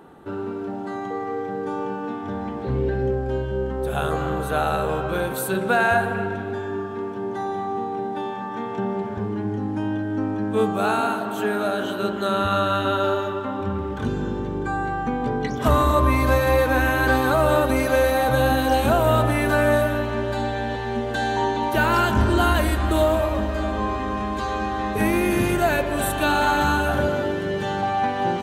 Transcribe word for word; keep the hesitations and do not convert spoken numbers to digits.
Там загубив себе, побачив аж до дна. Обійми мене, обійми мене, обійми, так лагідно і не пускай.